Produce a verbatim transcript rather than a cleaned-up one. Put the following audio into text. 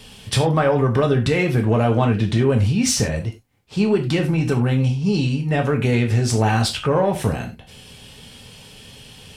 told my older brother David what I wanted to do, and he said he would give me the ring he never gave his last girlfriend.